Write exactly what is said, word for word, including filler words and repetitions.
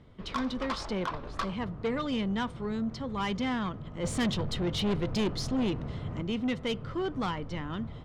Return to their stables. They have barely enough room to lie down, essential to achieve a deep sleep. And even if they could lie down,